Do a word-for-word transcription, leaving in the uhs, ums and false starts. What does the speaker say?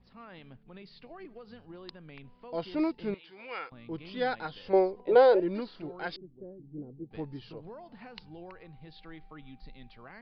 Osono tuntum a otua aso na ne nufu ahye gina bepɔ bi so. The world has lore and history for you to interact